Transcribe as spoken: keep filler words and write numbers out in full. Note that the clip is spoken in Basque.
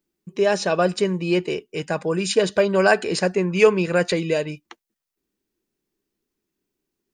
Agentea zabaltzen diete eta polizia espainolak esaten dio migratzaileari.